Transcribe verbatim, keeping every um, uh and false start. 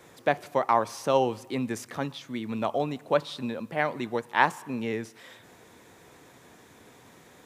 respect for ourselves in this country when the only question apparently worth asking is,